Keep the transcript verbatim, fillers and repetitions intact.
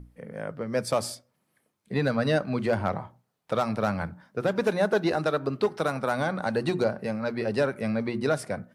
medsos. Ini namanya mujaharah, terang-terangan. Tetapi ternyata di antara bentuk terang-terangan ada juga yang Nabi ajar, yang Nabi jelaskan.